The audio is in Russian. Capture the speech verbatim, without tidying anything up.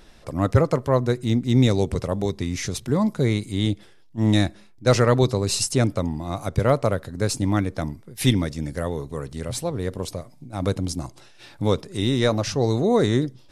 Но оператор, правда, им, имел опыт работы еще с пленкой и даже работал ассистентом оператора, когда снимали там фильм один игровой в городе Ярославле, я просто об этом знал. Вот, и я нашел его, и